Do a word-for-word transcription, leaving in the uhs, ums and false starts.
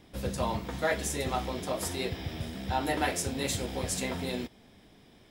For Tom, great to see him up on top step. Um, that makes him National Points Champion.